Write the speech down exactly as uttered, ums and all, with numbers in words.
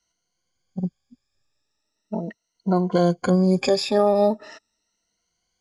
Ouais. Donc, la communication